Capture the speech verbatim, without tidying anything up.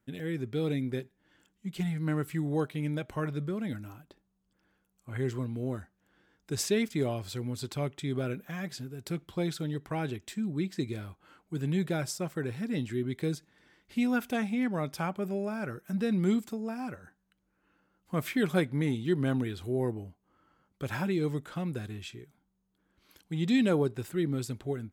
an area of the building that you can't even remember if you were working in that part of the building or not. Oh, here's one more. The safety officer wants to talk to you about an accident that took place on your project two weeks ago where the new guy suffered a head injury because he left a hammer on top of the ladder and then moved the ladder. Well, if you're like me, your memory is horrible. But how do you overcome that issue? Well, you do know what the three most important